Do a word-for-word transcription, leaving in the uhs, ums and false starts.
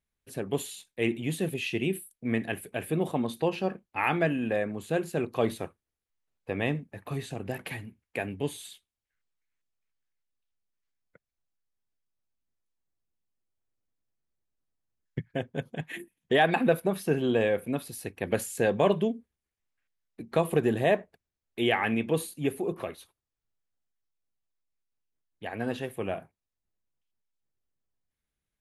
مسلسل، بص يوسف الشريف من الف- ألفين وخمستاشر عمل مسلسل قيصر. تمام، القيصر ده كان كان بص. يعني احنا في نفس ال... في نفس السكه، بس برضو كفر دلهاب يعني بص يفوق القيصر. يعني انا شايفه لا.